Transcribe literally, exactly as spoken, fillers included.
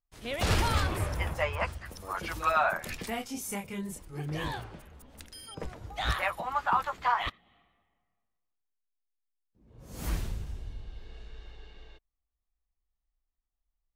Here it comes! Much obliged. Thirty seconds remain. They're almost out of time.